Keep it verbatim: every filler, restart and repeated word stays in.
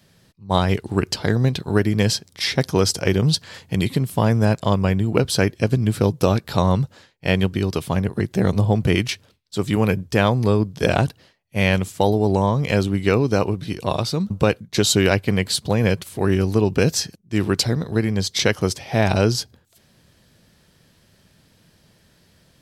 my retirement readiness checklist items, and you can find that on my new website, evan neufeld dot com, and you'll be able to find it right there on the homepage. So if you want to download that and follow along as we go, that would be awesome. But just so I can explain it for you a little bit, the retirement readiness checklist has